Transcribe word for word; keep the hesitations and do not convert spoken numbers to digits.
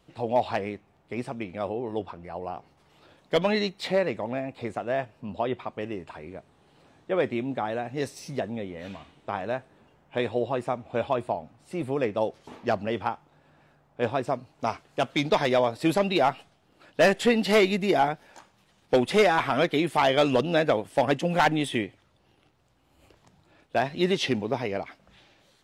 同學係幾十年嘅好老朋友啦。咁樣呢啲車嚟講咧，其實咧唔可以拍俾你哋睇嘅，因為點解咧？呢啲私隱嘅嘢啊嘛。但係咧係好開心去開放，師傅嚟到任你拍，你開心嗱。入邊都係有啊，小心啲啊！你睇穿車呢啲啊，部車啊行得幾快嘅輪咧就放喺中間呢處。嗱，呢啲全部都係嘅啦。